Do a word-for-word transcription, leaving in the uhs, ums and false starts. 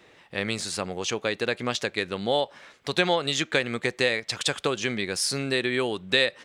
えー、ミンスさんもご紹介いただきましたけれども、とてもにじゅっかいに向けて着々と準備が進んでいるようで、